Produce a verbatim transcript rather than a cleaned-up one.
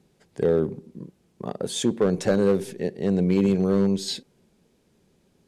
They're uh, super attentive in, in the meeting rooms.